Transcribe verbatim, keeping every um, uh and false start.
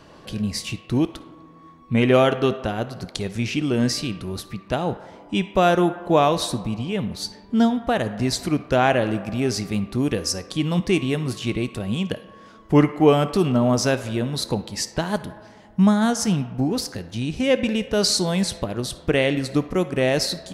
Aquele instituto, melhor dotado do que a vigilância do hospital, e para o qual subiríamos, não para desfrutar alegrias e venturas a que não teríamos direito ainda, porquanto não as havíamos conquistado, mas em busca de reabilitações para os prélios do progresso que